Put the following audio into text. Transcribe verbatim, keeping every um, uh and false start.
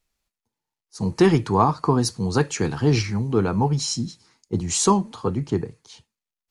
Son territoire correspond aux actuelles régions de la Mauricie et du Centre-du-Québec.